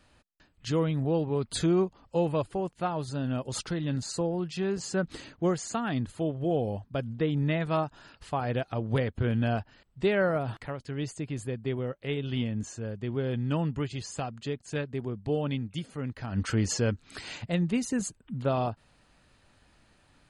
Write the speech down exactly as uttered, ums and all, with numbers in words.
During World War Two, over four thousand Australian soldiers were assigned for war, but they never fired a weapon. Their characteristic is that they were aliens. They were non-British subjects. They were born in different countries. And this is the